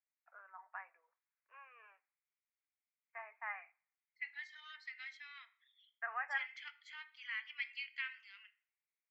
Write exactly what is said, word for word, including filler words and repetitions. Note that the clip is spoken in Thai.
เออลองไปดูอืมใช่ใช่ฉันก็ชอบฉันก็ชอบแต่ว่าฉันชอบชอบกีฬาที่มันยืดกล้ามเนื้อเหมือน